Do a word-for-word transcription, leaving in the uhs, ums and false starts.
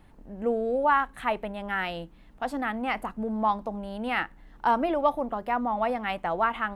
รู้ว่าใครเป็นยังไงเพราะฉะนั้นเนี่ยจากมุมมองตรงนี้เนี่ยไม่รู้ว่าคุณกอแก้วมองว่ายังไงแต่ว่าทาง